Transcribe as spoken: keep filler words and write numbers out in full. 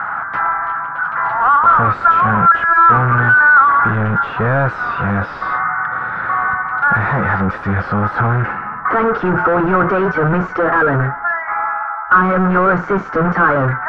Let's check. Bonus, B H, yes, yes. I hate having to do this all the time. Thank you for your data, Mister Allen. I am your assistant, Io.